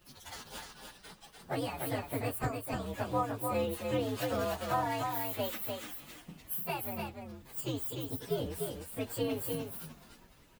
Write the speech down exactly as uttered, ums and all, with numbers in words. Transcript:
Oh yeah, so for this whole thing, you've got one, two, three, four, five, six, six, seven, two C P Us, which is